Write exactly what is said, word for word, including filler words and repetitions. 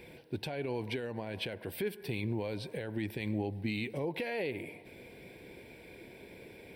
The title of Jeremiah chapter fifteen was Everything Will Be Okay.